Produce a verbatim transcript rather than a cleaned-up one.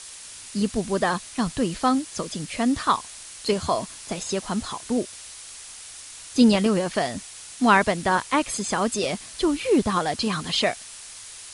一步步地让对方走进圈套，最后再携款跑路。今年六月份，墨尔本的 X 小姐就遇到了这样的事儿。